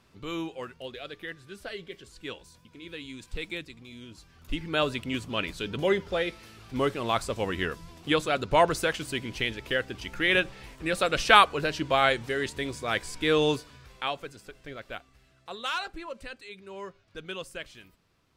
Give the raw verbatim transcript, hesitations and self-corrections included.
Boo, or all the other characters. This is how you get your skills. You can either use tickets, you can use T P medals, you can use money. So the more you play, the more you can unlock stuff over here. You also have the barber section, so you can change the character that you created. And you also have the shop, which lets you buy various things like skills, outfits, and things like that. A lot of people tend to ignore the middle section.